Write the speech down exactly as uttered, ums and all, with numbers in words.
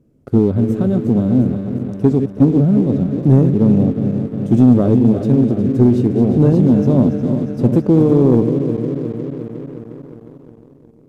그 한 사 년 동안은 계속 공부를 하는 거죠. 네. 이런 뭐 주진우 라이브 뭐 채널들을 들으시고 네. 하시면서 재테크